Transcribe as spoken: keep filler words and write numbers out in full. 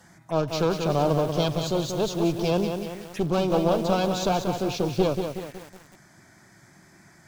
our church on all of our campuses this weekend to bring a one-time sacrificial gift